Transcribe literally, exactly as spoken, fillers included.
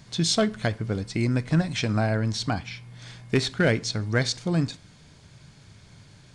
to SOAP capability in the connection layer in Smash. This creates a RESTful interface